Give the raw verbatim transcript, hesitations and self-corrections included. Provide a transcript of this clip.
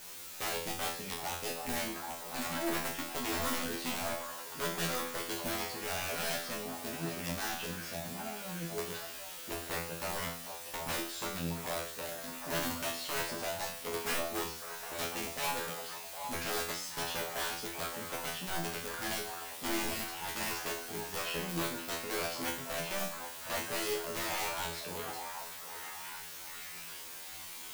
Like they allow our stories.